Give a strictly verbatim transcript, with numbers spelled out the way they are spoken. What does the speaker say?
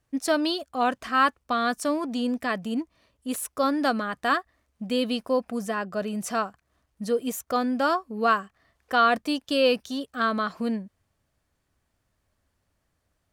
पञ्चमी अर्थात् पाँचौँ दिनका दिन स्कन्दमाता, देवीको पूजा गरिन्छ, जो स्कन्द वा कार्तिकेयकी आमा हुन्।